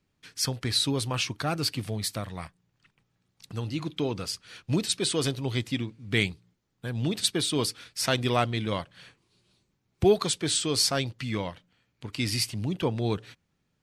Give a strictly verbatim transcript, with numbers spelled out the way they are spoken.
São pessoas machucadas que vão estar lá. Não digo todas. Muitas pessoas entram no retiro bem. Né? Muitas pessoas saem de lá melhor. Poucas pessoas saem pior. Porque existe muito amor.